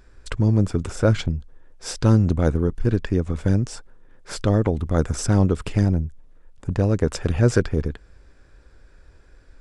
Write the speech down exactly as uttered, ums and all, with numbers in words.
moments of the session, stunned by the rapidity of events, startled by the sound of cannon, the delegates had hesitated.